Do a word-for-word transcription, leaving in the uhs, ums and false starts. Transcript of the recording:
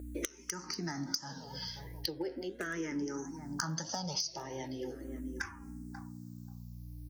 Documenta, the Whitney Biennial and the Venice Biennial.